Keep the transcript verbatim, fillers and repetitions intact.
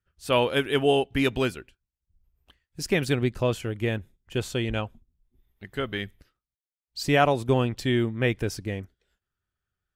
So it, it will be a blizzard. This game's going to be closer again, just so you know. It could be. Seattle's going to make this a game.